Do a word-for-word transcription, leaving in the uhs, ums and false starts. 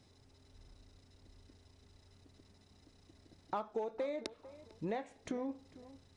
A cottage next to